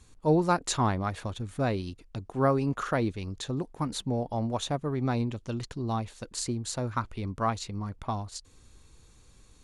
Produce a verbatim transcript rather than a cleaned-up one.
All that time I felt a vague, a growing craving to look once more on whatever remained of the little life that seemed so happy and bright in my past.